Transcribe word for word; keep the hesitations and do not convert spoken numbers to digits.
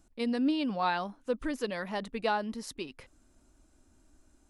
In the meanwhile, the prisoner had begun to speak.